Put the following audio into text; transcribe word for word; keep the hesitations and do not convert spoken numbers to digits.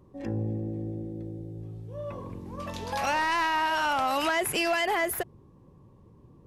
Wow, Mas Iwan Hasan.